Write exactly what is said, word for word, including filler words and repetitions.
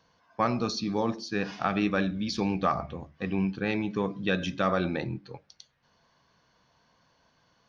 Quando si volse aveva il viso mutato, ed un tremito gli agitava il mento.